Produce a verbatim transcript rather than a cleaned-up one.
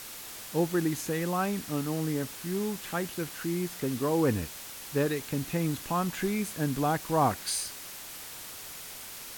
overly saline, and only a few types of trees can grow in it. That it contains palm trees and black rocks.